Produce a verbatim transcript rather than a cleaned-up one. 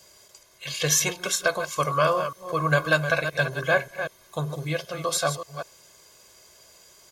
El recinto está conformado por una planta rectangular con cubierta en dos aguas.